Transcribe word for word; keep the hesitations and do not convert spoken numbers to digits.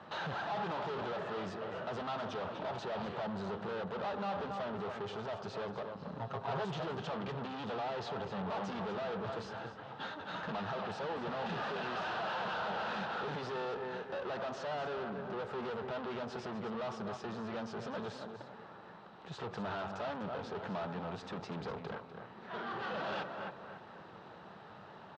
I've been okay with the referees as a manager. Obviously I have no problems as a player, but I, no, I've been fine with the officials. I have to say I've got no problems. What did you do at the time? Give them the evil eye sort of thing? Not the evil eye, but just come on, help us out, you know. If he's a, like on Saturday, the referee gave a penalty against us, he was giving lots of decisions against us, and I just just looked at my half time and I said, come on, you know, there's two teams out there.